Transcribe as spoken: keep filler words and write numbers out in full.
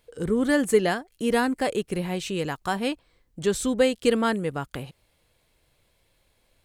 Rural ضلع ایران کا ایک رہائشی علاقہ ہے جو صوبہ کرمان میں واقع ہے۔